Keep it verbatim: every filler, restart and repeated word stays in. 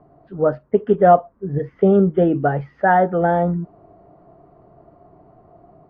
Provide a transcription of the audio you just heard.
was picked up the same day by sideline